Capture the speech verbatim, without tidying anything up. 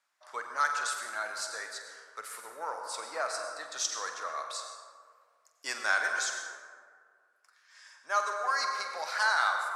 but not just for the United States, but for the world. So yes, it did destroy jobs in that industry. Now, the worry people have